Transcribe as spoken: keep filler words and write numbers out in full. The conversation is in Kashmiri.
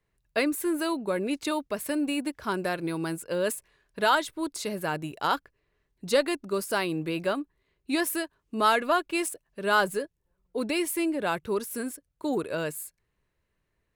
أمۍ سٕنٛزو گۄڈنِچو پسندیدٕ خانٛدارِنیٚو منٛز ٲس راجپوت شہزادی اکھ، جگت گوساییٖن بیگم، یۄسہٕ مارواڈ کِس رازٕ اُدے سنگھ راٹھور سٕنٛز کوٗر ٲس۔